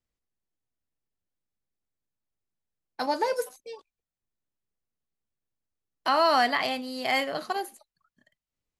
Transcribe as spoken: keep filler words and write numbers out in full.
والله بصي. اه لا يعني آه، خلاص.